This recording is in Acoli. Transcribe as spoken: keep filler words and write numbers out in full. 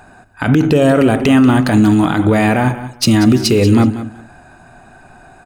Abi tero latina ka nongo agwera ceng abicel